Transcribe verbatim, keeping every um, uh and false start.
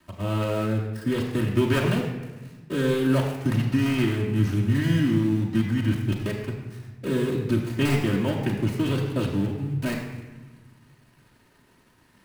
euh, Q S L d'Auvernay, euh, lorsque l'idée m'est venue au début de ce siècle euh, de créer également quelque chose à Strasbourg. Ouais.